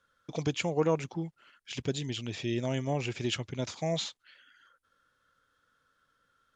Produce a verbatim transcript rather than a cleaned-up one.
Compétition en roller du coup, je l'ai pas dit mais j'en ai fait énormément, j'ai fait des championnats de France.